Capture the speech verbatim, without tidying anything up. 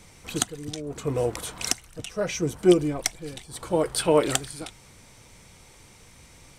Just getting waterlogged. The pressure is building up here. It's quite tight now. This is